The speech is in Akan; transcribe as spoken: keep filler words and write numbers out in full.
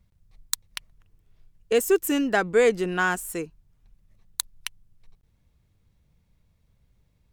Asuten da bridge no ase.